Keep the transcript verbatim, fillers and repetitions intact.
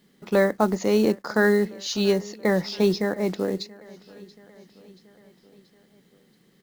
agus é ag cur síos ar chathaoir Edward.